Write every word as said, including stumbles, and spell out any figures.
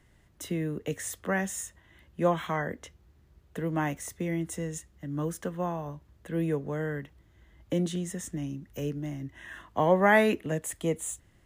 to express your heart through my experiences and most of all, through your word. In Jesus' name, amen. All right, let's get